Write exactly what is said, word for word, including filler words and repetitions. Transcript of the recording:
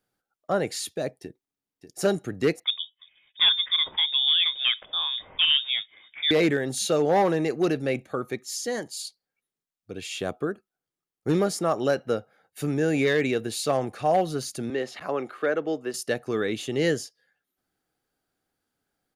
Unexpected. It's unpredictable. Creator and so on, and it would have made perfect sense. But a shepherd? We must not let the familiarity of the psalm cause us to miss how incredible this declaration is.